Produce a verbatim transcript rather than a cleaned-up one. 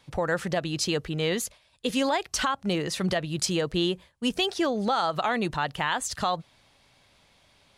Reporter for W T O P News. If you like top news from W T O P, we think you'll love our new podcast called